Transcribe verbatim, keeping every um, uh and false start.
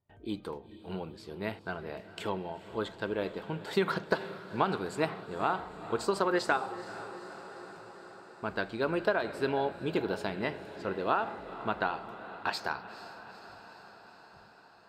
いいと思うんですよね。なので今日も美味しく食べられて本当に良かった。満足ですね。ではごちそうさまでした。また気が向いたらいつでも見てくださいね。それではまた明日。